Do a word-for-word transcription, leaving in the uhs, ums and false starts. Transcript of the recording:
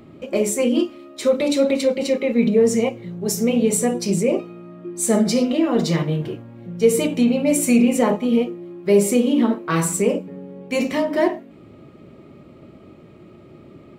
ऐसे ही छोटे छोटे छोटे छोटे वीडियोस हैं, उसमें ये सब चीजें समझेंगे और जानेंगे। जैसे टीवी में सीरीज आती है, वैसे ही हम आज से तीर्थंकर